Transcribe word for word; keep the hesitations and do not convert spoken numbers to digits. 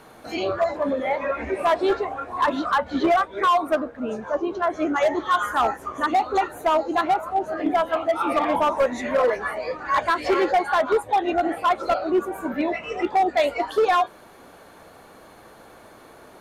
Sim, como mulher, se a gente atingir a causa do crime, se a gente agir na educação, na reflexão e na responsabilização desses homens autores de violência. A cartilha já está disponível no site da Polícia Civil e contém o que é o